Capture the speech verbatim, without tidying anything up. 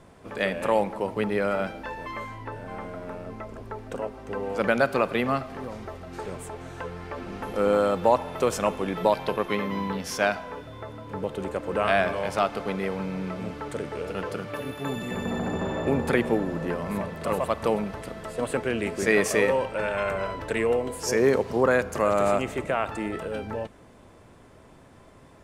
È in tronco, quindi... Eh, eh, troppo... Cosa abbiamo detto la prima? Eh, botto, se no poi il botto proprio in, in sé. Il botto di Capodanno. Eh, esatto, quindi un... Un, tri tri tri tripudio. Un tripudio. Mm, ho fatto un... Siamo sempre lì, quindi. Sì, sì. Eh, trionfo. Sì, oppure tra... Questi significati... Eh,